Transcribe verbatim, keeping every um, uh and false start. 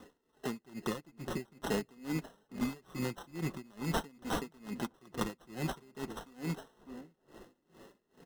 von den dortigen Kirchenzeitungen, wir finanzieren gemeinsam die sogenannte Kooperationsredaktion.